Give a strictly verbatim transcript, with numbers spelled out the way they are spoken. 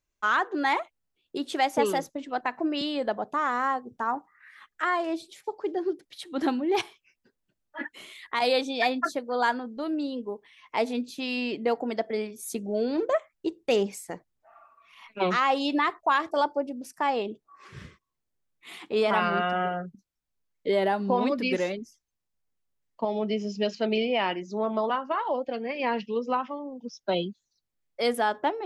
lado, né? E tivesse Sim. acesso pra gente botar comida, botar água e tal. Aí a gente ficou cuidando do pitbull da mulher. Aí a gente, a gente chegou lá no domingo. A gente deu comida pra ele segunda e terça. É. Aí na quarta ela pôde buscar ele. Ele era ah, muito grande. Ele era muito diz, grande. Como dizem os meus familiares, uma mão lava a outra, né? E as duas lavam os pés. Exatamente.